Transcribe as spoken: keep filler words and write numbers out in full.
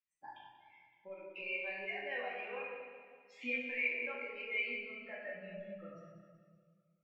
Porque en realidad Nueva York siempre he ido y he vine ahí, nunca termino de conocer.